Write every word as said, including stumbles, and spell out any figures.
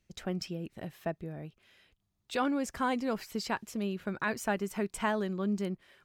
the twenty-eighth of February. John was kind enough to chat to me from outside his hotel in London